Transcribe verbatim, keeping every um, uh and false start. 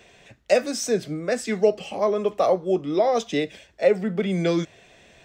Ever since Messi robbed Haaland of that award last year, everybody knows